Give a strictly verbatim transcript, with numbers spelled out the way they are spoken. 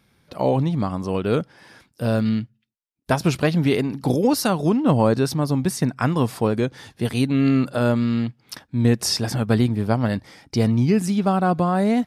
auch nicht machen sollte. Ähm, das besprechen wir in großer Runde heute. Ist mal so ein bisschen andere Folge. Wir reden ähm, mit, lass mal überlegen, wie waren wir denn? Der Nilsi war dabei.